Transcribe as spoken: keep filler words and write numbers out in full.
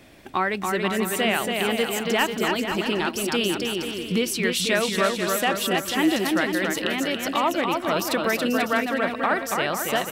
Art exhibit and sales, and it's definitely picking up steam. This year's show broke reception attendance records, and it's already close to breaking the record of art sales set